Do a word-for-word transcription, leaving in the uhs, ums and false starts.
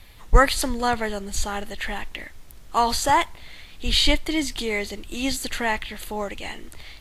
worked some levers on the side of the tractor. All set, he shifted his gears and eased the tractor forward again.